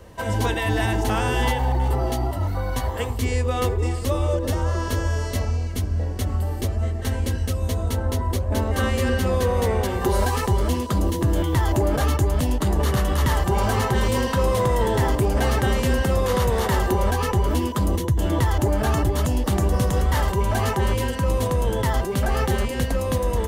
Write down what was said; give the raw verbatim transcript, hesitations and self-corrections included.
For the last time, and give up this old life. Now you're alone. Now you're alone. Now you're alone. Now you're alone. Now you're alone.